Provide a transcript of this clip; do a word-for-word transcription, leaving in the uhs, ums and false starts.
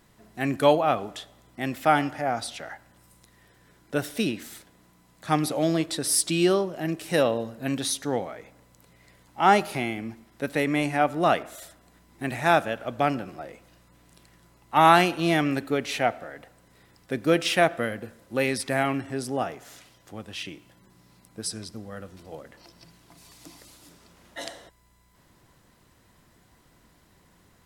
and go out and find pasture. The thief comes only to steal and kill and destroy. I came that they may have life and have it abundantly. I am the good shepherd. The good shepherd lays down his life for the sheep. This is the word of the Lord.